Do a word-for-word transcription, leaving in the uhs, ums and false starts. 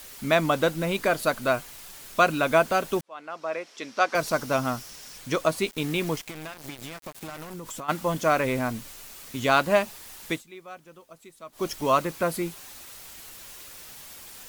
ਮੈਂ ਮਦਦ ਨਹੀਂ ਕਰ ਸਕਦਾ, ਪਰ ਲਗਾਤਾਰ ਤੂਫਾਨਾਂ ਬਾਰੇ ਚਿੰਤਾ ਕਰ ਸਕਦਾ ਹਾਂ ਜੋ ਅਸੀਂ ਇੰਨੀ ਮੁਸ਼ਕਿਲ ਨਾਲ ਬੀਜੀਆਂ ਫਸਲਾਂ ਨੂੰ ਨੁਕਸਾਨ ਪਹੁੰਚਾ ਰਹੇ ਹਨ। ਯਾਦ ਹੈ ਪਿਛਲੀ ਵਾਰ ਜਦੋਂ ਅਸੀਂ ਸਭ ਕੁਝ ਗੁਆ ਦਿੱਤਾ ਸੀ?